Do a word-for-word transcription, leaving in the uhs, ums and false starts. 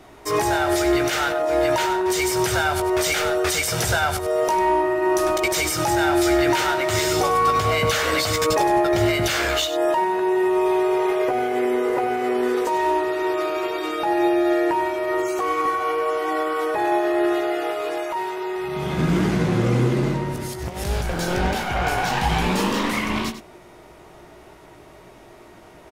Some time for your mind. Take some time. Take, take some time. Take some time for your mind to get off them head shirts. Off them head shirts.